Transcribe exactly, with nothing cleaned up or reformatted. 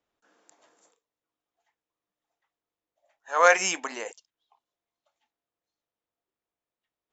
говори блядь